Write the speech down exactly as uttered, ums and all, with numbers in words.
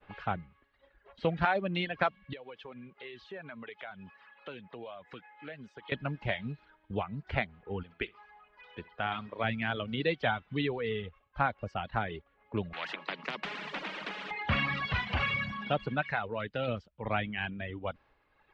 ำคัญส่งท้ายวันนี้นะครับเยาวชนเอเชียนอเมริกันตื่นตัวฝึกเล่นสเก็ตน้ำแข็งหวังแข่งโอลิมปิกติดตามรายงานเหล่านี้ได้จาก วี โอ เอ ภาคภาษาไทยกรุงวอชิงตันครับครับสำนักข่าวรอยเตอร์สรายงานในวัน